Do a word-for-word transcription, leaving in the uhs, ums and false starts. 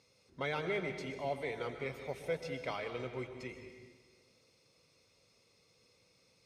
Mae angen i ti ofyn am beth hoffet ti gael yn y bwyty.